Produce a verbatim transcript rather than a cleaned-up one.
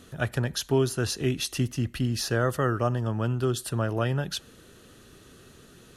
I can expose this H T T P server running on Windows to my Linux.